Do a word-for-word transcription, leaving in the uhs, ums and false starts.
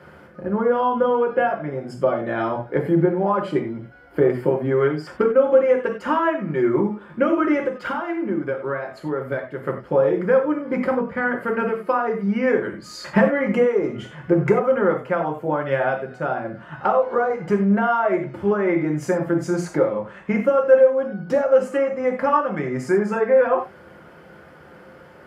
And we all know what that means by now, if you've been watching, faithful viewers. But nobody at the time knew, nobody at the time knew that rats were a vector for plague. That wouldn't become apparent for another five years. Henry Gage, the governor of California at the time, outright denied plague in San Francisco. He thought that it would devastate the economy, so he's like, you know,